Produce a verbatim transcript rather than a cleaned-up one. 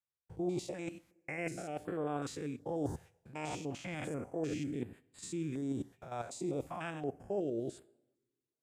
We say, and after I say, oh, national champion, or you can see the, uh, see the final polls.